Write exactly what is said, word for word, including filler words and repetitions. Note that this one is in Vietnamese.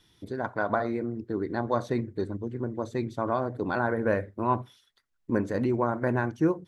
mình sẽ đặt là bay từ Việt Nam qua Sing, từ thành phố Hồ Chí Minh qua Sing, sau đó từ Mã Lai bay về, đúng không? Mình sẽ đi qua Penang trước,